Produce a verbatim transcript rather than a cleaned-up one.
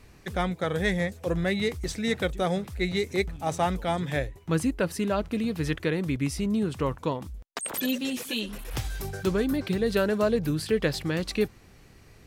काम कर रहे हैं और मैं ये इसलिए करता हूँ कि ये एक आसान काम है। मज़ीद तफसीलात के लिए विजिट करें B B C news dot com. B B C Dubai में खेले जाने वाले दूसरे टेस्ट मैच के